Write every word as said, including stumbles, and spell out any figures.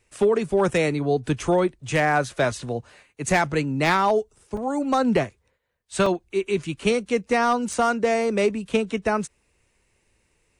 forty-fourth Annual Detroit Jazz Festival. It's happening now through Monday. So if you can't get down Sunday, maybe you can't get down